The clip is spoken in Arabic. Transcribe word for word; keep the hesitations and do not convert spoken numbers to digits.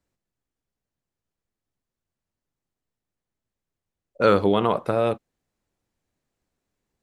آه، هو انا وقتها